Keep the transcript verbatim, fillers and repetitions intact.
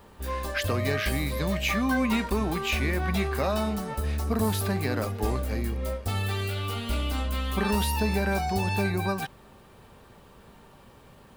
что я жизнь учу не по учебникам, просто я работаю, просто я работаю волшебно.